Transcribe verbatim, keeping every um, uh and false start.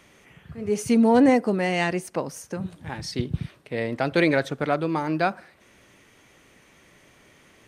Quindi Simone come ha risposto? Eh sì, che intanto ringrazio per la domanda.